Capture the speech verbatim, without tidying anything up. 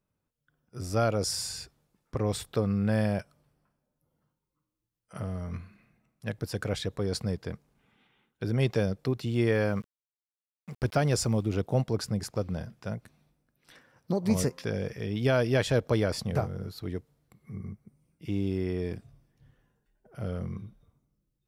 зараз просто не, як би це краще пояснити. Розумієте, тут є питання саме дуже комплексне і складне, так? Ну, дивіться. От, я, я ще пояснюю так. свою. І е,